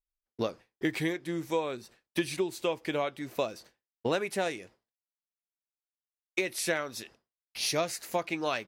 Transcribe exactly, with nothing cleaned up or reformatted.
Look, it can't do fuzz. Digital stuff cannot do fuzz. Let me tell you, it sounds just fucking like